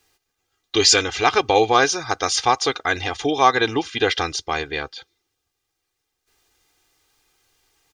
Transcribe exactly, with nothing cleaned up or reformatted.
Durch seine flache Bauweise hat das Fahrzeug einen hervorragenden Luftwiderstandsbeiwert.